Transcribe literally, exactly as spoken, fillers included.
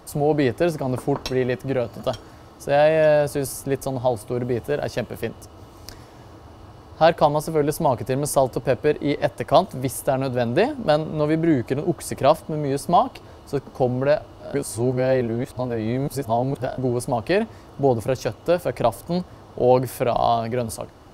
Små biter så kan det fort bli litt grøtete. Så jeg synes litt sånn halvstore biter er kjempefint. Her kan man selvfølgelig smake til med salt og pepper i etterkant hvis det er nødvendig, men når vi bruker en oksekraft med mye smak, så kommer det gode smaker, både fra kjøttet, fra kraften og fra grønnsaken.